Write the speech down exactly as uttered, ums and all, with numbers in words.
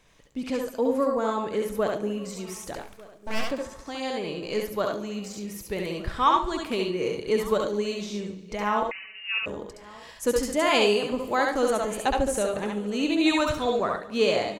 Because overwhelm is what leaves you stuck. Lack of planning is what leaves you spinning. Complicated is what leaves you doubt. So today, before I close out this episode, I'm leaving you with homework. Yeah.